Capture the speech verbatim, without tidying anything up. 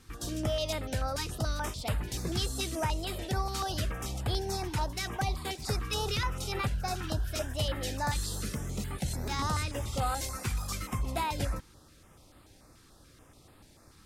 Не вернулась лошадь, ни седла, ни сбруи, и не надо больше четырех стенах томиться день и ночь. Далеко, далеко.